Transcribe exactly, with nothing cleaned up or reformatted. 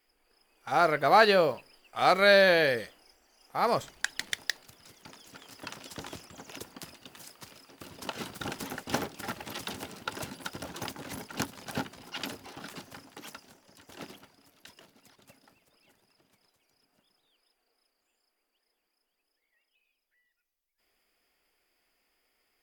Arre, caballo. Arre. Vamos.